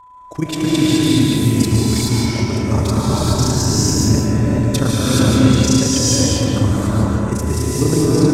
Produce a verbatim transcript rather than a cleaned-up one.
Quick